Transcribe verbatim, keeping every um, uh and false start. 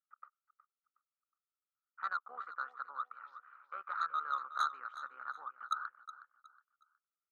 Hän on kuusitoistavuotias, eikä hän ole ollut aviossa vielä vuottakaan.